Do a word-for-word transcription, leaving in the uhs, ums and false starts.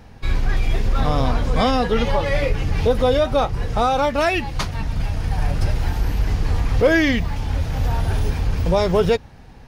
Yoga, yoga. Ah, right, right. Right. Bye, boy.